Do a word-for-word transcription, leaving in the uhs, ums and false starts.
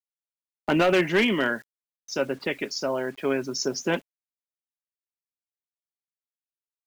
"Another dreamer," said the ticket seller to his assistant.